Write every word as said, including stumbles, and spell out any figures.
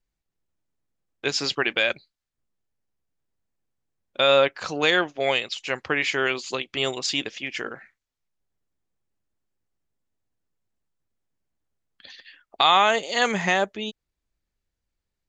This is pretty bad. Uh, clairvoyance, which I'm pretty sure is like being able to see the future. I am happy.